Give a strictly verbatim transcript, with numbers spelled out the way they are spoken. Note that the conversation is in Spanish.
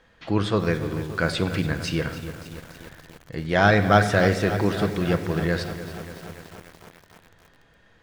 curso de educación financiera. Ya en base a ese curso tú ya podrías